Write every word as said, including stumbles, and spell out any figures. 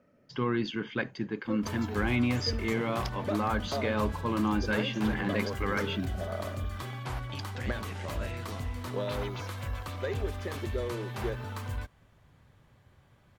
Stories reflected the contemporaneous era of large-scale colonization and exploration. Was they would tend to go get